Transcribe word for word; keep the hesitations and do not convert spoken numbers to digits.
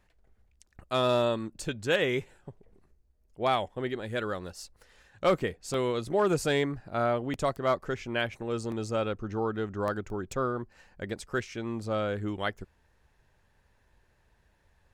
Um, today, wow, let me get my head around this. Okay, so it's more of the same. Uh, we talk about Christian nationalism. Is that a pejorative, derogatory term against Christians uh, who like the